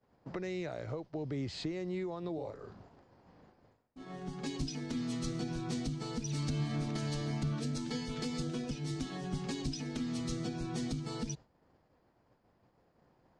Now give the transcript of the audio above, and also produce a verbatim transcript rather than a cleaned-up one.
I hope we'll be seeing you on the water.